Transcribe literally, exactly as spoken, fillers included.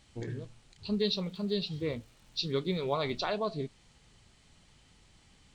거거든요. 탄젠시하면 탄젠시인데 지금 여기는 워낙에 짧아서 이렇게